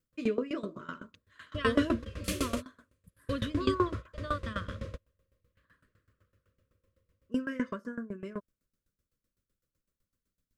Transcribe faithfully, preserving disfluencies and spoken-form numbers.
游泳啊？对啊，我觉得你看到的、啊，因为好像也没有。